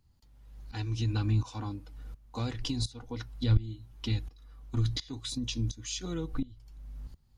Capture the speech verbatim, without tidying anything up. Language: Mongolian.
Аймгийн намын хороонд Горькийн сургуульд явъя гээд өргөдөл өгсөн чинь зөвшөөрөөгүй.